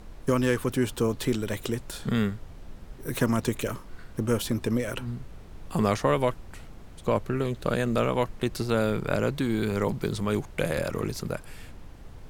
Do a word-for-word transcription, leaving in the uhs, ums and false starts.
Ja, ni har ju fått utstå tillräckligt. Mm. Kan man tycka. Det behövs inte mer. Mm. Annars har det varit skapligt lugnt. Enda har varit lite så här, är det du Robin som har gjort det här och lite sånt där.